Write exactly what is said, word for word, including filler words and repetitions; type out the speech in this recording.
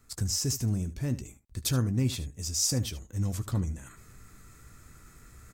is consistently impending, determination is essential in overcoming them.